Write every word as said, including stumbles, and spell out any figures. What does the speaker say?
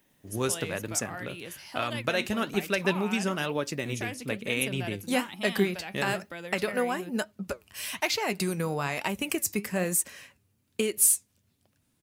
worst of Adam Sandler. Um, but I cannot, if like that movie's on, I'll watch it any day, like any day. Yeah, agreed. Yeah. Uh, I don't know why. No, but actually, I do know why. I think it's because it's